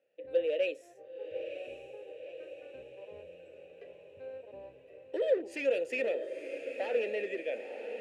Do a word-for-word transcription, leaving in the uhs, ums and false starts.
beli race. சீக்கிரம் சீக்கிரம் பாருங்க என்ன எழுதியிருக்காங்க.